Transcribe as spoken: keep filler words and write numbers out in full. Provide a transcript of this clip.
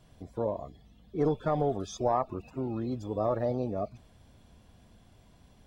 frog. It'll come over slop or through reeds without hanging up.